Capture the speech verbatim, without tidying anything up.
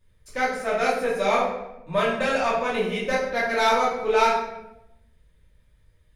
सदस्य सब मंडल अपन हितक टकरावक खुलासा